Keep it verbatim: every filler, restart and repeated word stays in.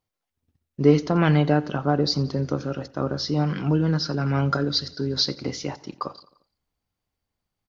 De esta manera, tras varios intentos de restauración, vuelven a Salamanca los estudios eclesiásticos.